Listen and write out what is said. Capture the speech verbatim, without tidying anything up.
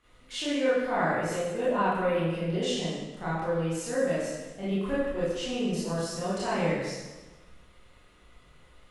Make sure your car is in good operating condition, properly serviced, and equipped with chains or snow tires.